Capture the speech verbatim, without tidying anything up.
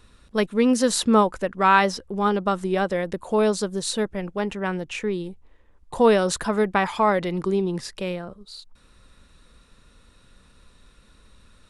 Like rings of smoke that rise one above the other, the coils of the serpent went around the tree, coils covered by hard and gleaming scales.